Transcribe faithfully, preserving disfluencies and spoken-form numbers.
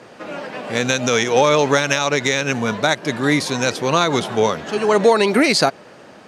And then the oil ran out again and went back to Greece, and that's when I was born. So you were born in Greece?